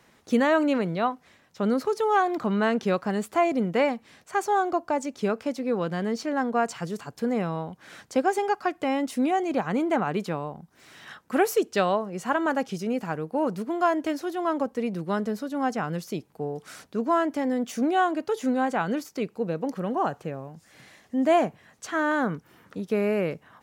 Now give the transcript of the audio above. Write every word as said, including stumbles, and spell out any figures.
기나영님은요. 저는 소중한 것만 기억하는 스타일인데 사소한 것까지 기억해주길 원하는 신랑과 자주 다투네요. 제가 생각할 땐 중요한 일이 아닌데 말이죠. 그럴 수 있죠. 사람마다 기준이 다르고 누군가한테는 소중한 것들이 누구한테는 소중하지 않을 수 있고 누구한테는 중요한 게 또 중요하지 않을 수도 있고 매번 그런 것 같아요. 근데 참 이게